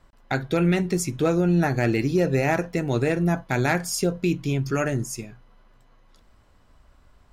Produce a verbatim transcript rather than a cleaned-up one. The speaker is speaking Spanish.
Actualmente situado en la Galería de Arte Moderna Palazzo Pitti en Florencia.